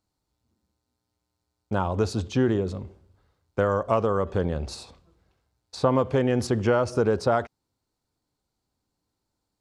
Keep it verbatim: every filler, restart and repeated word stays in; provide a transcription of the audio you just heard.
Now, this is Judaism. There are other opinions. Some opinions suggest that it's actually